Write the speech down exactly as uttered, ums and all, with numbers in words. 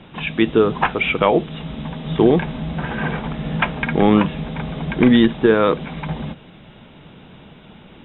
später verschraubt. So. Und irgendwie ist der